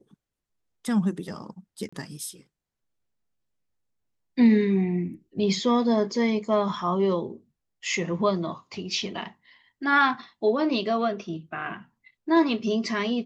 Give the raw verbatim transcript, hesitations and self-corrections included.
这样会比较简单一些。嗯，你说的这个好有学问哦，听起来。那我问你一个问题吧，那你平常一